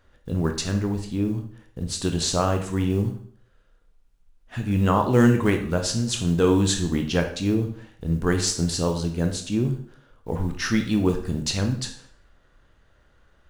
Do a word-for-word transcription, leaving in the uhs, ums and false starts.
and were tender with you and stood aside for you? Have you not learned great lessons from those who reject you and brace themselves against you, or who treat you with contempt?